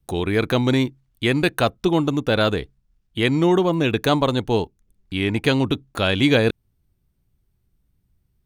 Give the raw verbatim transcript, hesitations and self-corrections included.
Courier company എന്റെ കത്ത് കൊണ്ടന്ന് തരാതെ എന്നോട് വന്ന് എടുക്കാൻ പറഞ്ഞപ്പോ എനിക്കങ്ങോട്ട് കലി കയറി.